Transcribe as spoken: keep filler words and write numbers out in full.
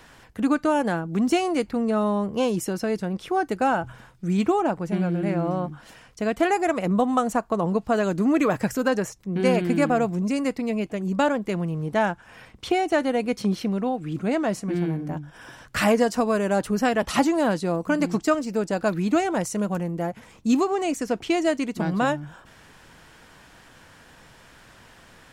그리고 또 하나 문재인 대통령에 있어서의 저는 키워드가 위로라고 생각을 해요. 음. 제가 텔레그램 엠번방 사건 언급하다가 눈물이 왈칵 쏟아졌는데 음. 그게 바로 문재인 대통령이 했던 이 발언 때문입니다. 피해자들에게 진심으로 위로의 말씀을 전한다. 음. 가해자 처벌해라, 조사해라 다 중요하죠. 그런데 음. 국정 지도자가 위로의 말씀을 권한다. 이 부분에 있어서 피해자들이 정말 맞아요.